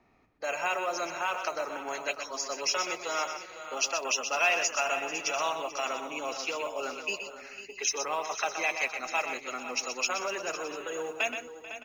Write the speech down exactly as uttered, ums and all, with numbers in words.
در هر وزن هر قدر نماینده که خواسته باشه میتونه داشته باشه. بغیر از قهرمانی جهان و قهرمانی آسیا و المپیک کشورها فقط یک یک نفر میتونن داشته باشن، ولی در رویدادهای اوپن